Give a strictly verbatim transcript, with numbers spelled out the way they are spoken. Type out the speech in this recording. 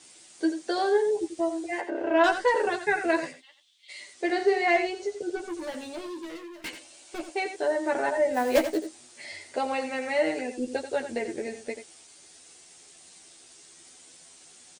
Entonces toda la alfombra roja, roja, roja. Pero se veía bien chistoso pues la niña y toda embarrada de labial. Como el meme del gatito con del este.